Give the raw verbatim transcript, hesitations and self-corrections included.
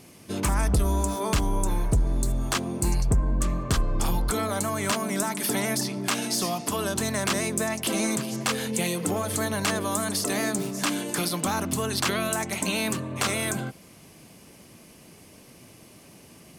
I do. Mm. Oh, girl, I know you only like it fancy, so I pull up in that Maybach candy. Yeah, your boyfriend will never understand me, cause I'm about to pull this girl like a hammy, hammy.